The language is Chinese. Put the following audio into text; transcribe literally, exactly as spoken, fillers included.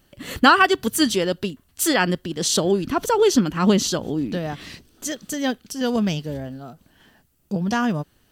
然后他就不自觉的比自然的比的手语，他不知道为什么他会手语。对啊，这这就这就问每一个人了，我们大家有没有